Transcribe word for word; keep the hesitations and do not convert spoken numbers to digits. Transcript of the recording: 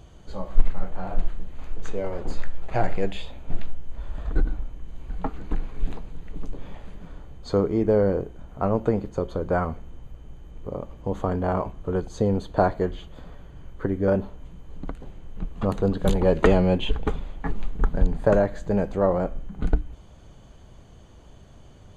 This off the tripod. See how it's packaged. So either, I don't think it's upside down, but we'll find out. But it seems packaged pretty good. Nothing's gonna get damaged, and FedEx didn't throw it.